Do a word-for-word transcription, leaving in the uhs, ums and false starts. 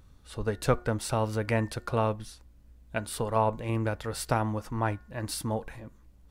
So they took themselves again to clubs, and Surabd aimed at Rustam with might and smote him.